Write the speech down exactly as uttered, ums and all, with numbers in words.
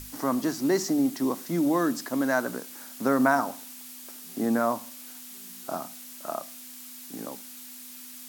from just listening to a few words coming out of it, their mouth. You know, uh, uh, you know,